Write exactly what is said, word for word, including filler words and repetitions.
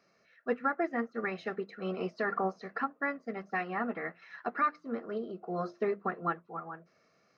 which represents the ratio between a circle's circumference and its diameter, approximately equals three point one four one.